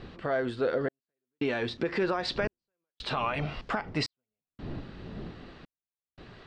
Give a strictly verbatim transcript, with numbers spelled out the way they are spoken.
pros that are in videos, because I spend so much time practicing.